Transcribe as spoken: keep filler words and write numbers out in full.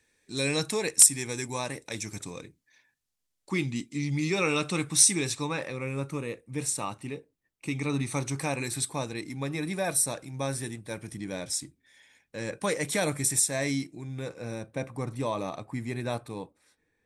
L'allenatore si deve adeguare ai giocatori. Quindi il miglior allenatore possibile, secondo me, è un allenatore versatile, che è in grado di far giocare le sue squadre in maniera diversa in base ad interpreti diversi. Eh, poi è chiaro che se sei un eh, Pep Guardiola a cui viene dato